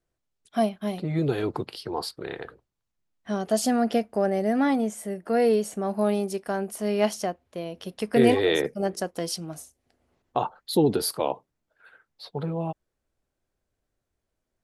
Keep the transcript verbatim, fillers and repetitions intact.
はいはい。ていうのはよく聞きますね。あ、私も結構寝る前にすごいスマホに時間費やしちゃって、結局え寝るの遅え。くなっちゃったりします。あ、そうですか。それは